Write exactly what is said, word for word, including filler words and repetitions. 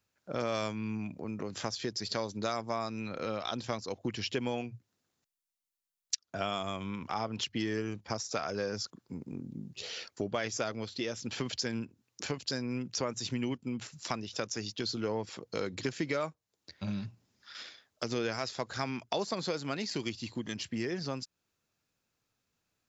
ähm, und, und fast vierzigtausend da waren. Äh, anfangs auch gute Stimmung. Ähm, Abendspiel, passte alles. Wobei ich sagen muss, die ersten fünfzehn, zwanzig Minuten fand ich tatsächlich Düsseldorf äh, griffiger. Mhm. Also der H S V kam ausnahmsweise mal nicht so richtig gut ins Spiel, sonst